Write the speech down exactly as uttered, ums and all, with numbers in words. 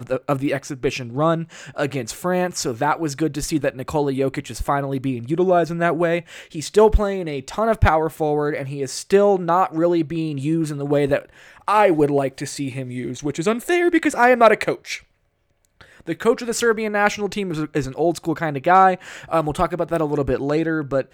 of the, of the exhibition run against France, so that was good to see that Nikola Jokic is finally being utilized in that way. He's still playing a ton of power forward, and he is still not really being used in the way that I would like to see him used, which is unfair because I am not a coach. The coach of the Serbian national team is, is an old school kind of guy. Um, we'll talk about that a little bit later, but